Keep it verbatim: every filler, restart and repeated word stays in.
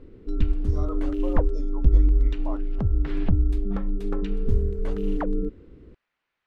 They are a member of the European Green Party.